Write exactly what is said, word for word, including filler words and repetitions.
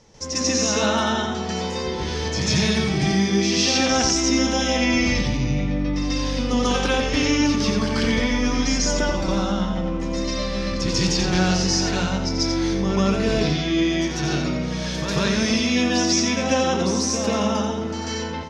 Терпи, счастье дарили, но на тропинке укрыл листопад, где тебя искать, Маргарита, твое имя всегда на устах.